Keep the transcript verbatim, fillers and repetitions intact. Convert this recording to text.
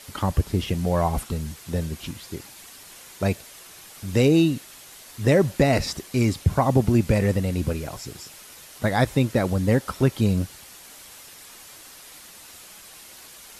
competition more often than the Chiefs do. Like, they, their best is probably better than anybody else's. Like, I think that when they're clicking,